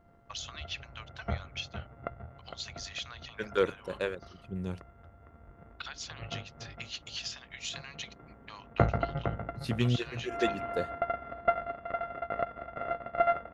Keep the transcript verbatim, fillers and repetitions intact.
Sonra iki bin dörtte mi gelmişti? on sekiz yaşındayken iki bin dörtte evet. iki bin dört. Kaç sene önce gitti? iki, iki sene, üç sene önce gitti. Yok dört oldu. iki bin yirmide gitti.